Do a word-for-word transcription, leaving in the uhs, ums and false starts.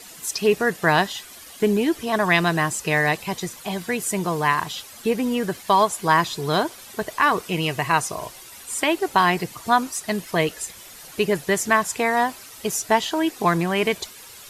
Its tapered brush, the new Panorama Mascara catches every single lash, giving you the false lash look without any of the hassle. Say goodbye to clumps and flakes because this mascara is specially formulated to